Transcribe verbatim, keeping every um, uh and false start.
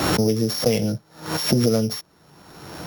which is in Switzerland.